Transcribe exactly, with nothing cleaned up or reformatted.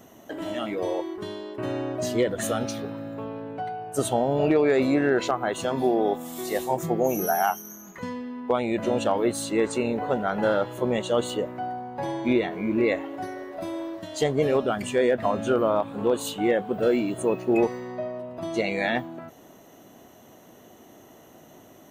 同样有企业的酸楚。自从六月一日上海宣布解封复工以来啊，关于中小微企业经营困难的负面消息愈演愈烈，现金流短缺也导致了很多企业不得已做出减员、